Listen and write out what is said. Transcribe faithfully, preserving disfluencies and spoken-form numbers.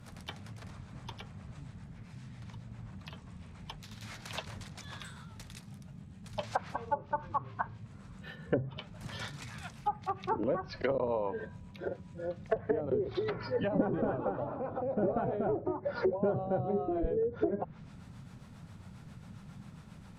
Let's go. Janusz, Janusz. Why? Why?